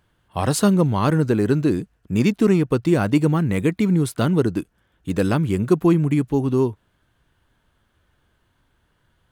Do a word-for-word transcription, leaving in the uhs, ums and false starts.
அரசாங்கம் மாறுனதுல இருந்து நிதித்துறைய பத்தி அதிகமா நெகடிவ் நியூஸ் தான் வருது, இதெல்லாம் எங்க போய் முடியப் போகுதோ!